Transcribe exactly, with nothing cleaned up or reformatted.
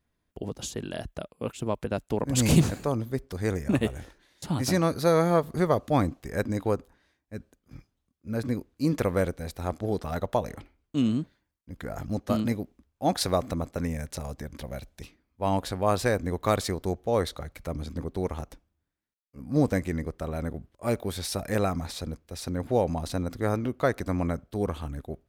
puhuta silleen, että voiko se vaan pitää turpas kiinni. Niin, että on nyt vittu hiljaa. niin. niin siinä on, se on ihan hyvä pointti, että niinku, et, et näistä niinku introverteistähän puhutaan aika paljon mm. nykyään, mutta mm. niinku, onko se välttämättä niin, että sä oot introvertti, vai onko se vaan se, että niinku karsiutuu pois kaikki tämmöiset niinku turhat. Muutenkin niinku tällainen niinku aikuisessa elämässä nyt tässä niin huomaa sen, että kyllähän kaikki tämmöinen turha niinku